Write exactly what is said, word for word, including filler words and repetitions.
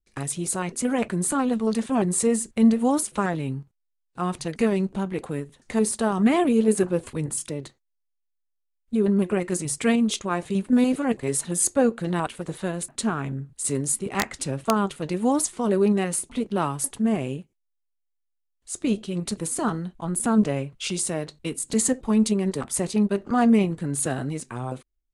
as he cites irreconcilable differences in divorce filing, after going public with co-star Mary Elizabeth Winstead. Ewan McGregor's estranged wife Eve Mavorikis has spoken out for the first time since the actor filed for divorce following their split last May. Speaking to The Sun on Sunday, she said, "It's disappointing and upsetting, but my main concern is our